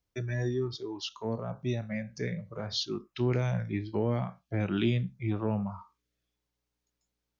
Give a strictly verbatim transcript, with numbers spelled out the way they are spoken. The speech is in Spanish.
medio se buscó rápidamente infraestructura en Lisboa, Berlín y Roma.